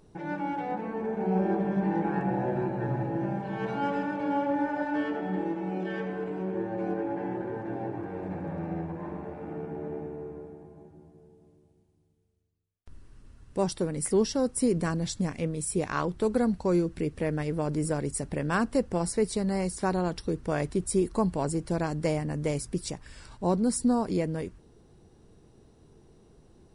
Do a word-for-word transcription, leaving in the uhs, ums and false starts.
Poštovani slušaoci, današnja emisija Autogram koju priprema i vodi Zorica Premate posvećena je stvaralačkoj poetici kompozitora Dejana Despića, odnosno jednoj